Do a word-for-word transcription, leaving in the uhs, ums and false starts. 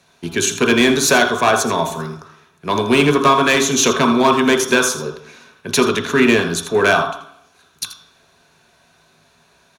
Because you put an end to sacrifice and offering, and on the wing of abomination shall come one who makes desolate, until the decreed end is poured out.